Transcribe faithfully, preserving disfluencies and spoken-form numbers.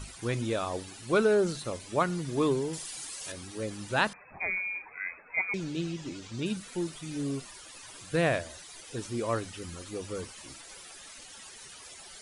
when ye are willers of one will, and when that need is needful to you, there is the origin of your virtue.